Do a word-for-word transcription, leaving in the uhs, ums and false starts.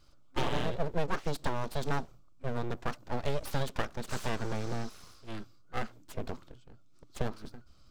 Uh, we've got these daughters now who run the practice. It says practice for seven mainers. Yeah. Uh, two doctors, yeah. Two doctors, yeah.